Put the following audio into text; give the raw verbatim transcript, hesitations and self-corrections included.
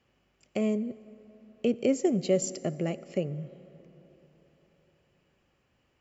And it isn't just a black thing.